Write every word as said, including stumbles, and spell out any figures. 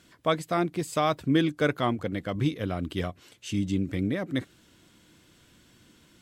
पाकिस्तान के साथ मिलकर काम करने का भी ऐलान किया। शी जिनपिंग ने अपने